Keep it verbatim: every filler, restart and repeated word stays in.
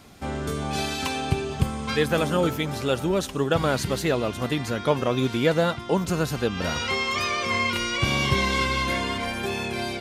Des de les nou i fins les dues, programa especial dels matins a Com Ràdio, dia de onze de setembre.